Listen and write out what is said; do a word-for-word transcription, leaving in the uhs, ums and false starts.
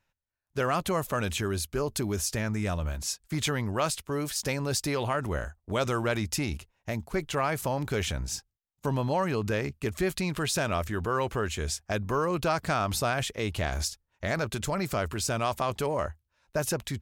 Their outdoor furniture is built to withstand the elements, featuring rust-proof stainless steel hardware, weather-ready teak, and quick-dry foam cushions. For Memorial Day, get fifteen percent off your Burrow purchase at burrow dot com slash acast and up to twenty-five percent off outdoor. That's up to